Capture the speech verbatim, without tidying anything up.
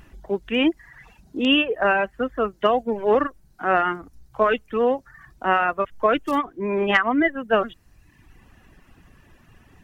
купи и а, са с договор, а, който, а, в който нямаме задължение